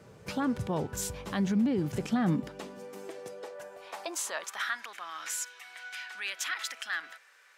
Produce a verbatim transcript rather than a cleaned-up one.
Clamp bolts and remove the clamp. Insert the handlebars. Reattach the clamp